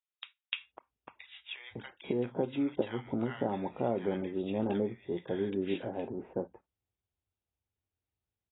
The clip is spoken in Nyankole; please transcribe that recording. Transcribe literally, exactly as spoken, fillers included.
Ebicweka by'eitaano kimwe kya mukaaga nibingana n'ebicweka bibiri ahari bisatu.